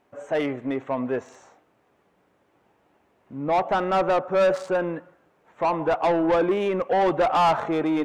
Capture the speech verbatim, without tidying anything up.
saved me from this. Not another person from the awwaleen or the akhirin